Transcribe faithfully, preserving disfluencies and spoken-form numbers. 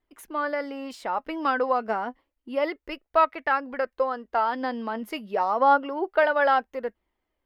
Fix ಮಾಲಲ್ಲಿ shopping ಮಾಡುವಾಗ ಎಲ್ಲ್ ಪಿಕ್ packet ಆಗ್ಬಿಡತ್ತೋ ಅಂತ ನನ್ ಮನ್ಸಿಗ್ ಯಾವಾಗ್ಲೂ ಕಳವಳ ಆಗ್ತಿರತ್ತೆ.